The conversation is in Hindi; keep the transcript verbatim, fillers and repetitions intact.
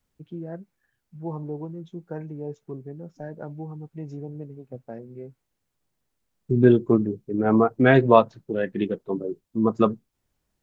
क्योंकि यार वो हम लोगों ने जो कर लिया स्कूल में ना, शायद अब वो हम अपने जीवन में नहीं कर पाएंगे। बिल्कुल बिल्कुल, मैं मैं मैं इस बात से पूरा एग्री करता हूँ भाई। मतलब